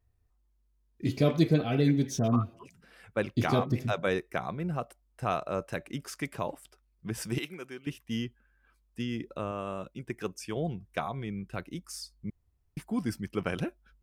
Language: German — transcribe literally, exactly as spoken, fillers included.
Ich glaube, die können alle irgendwie zusammen. Weil ich Garmin, glaub, äh, weil Garmin hat Ta- äh, Tag X gekauft, weswegen natürlich die, die äh, Integration Garmin Tag X gut ist mittlerweile.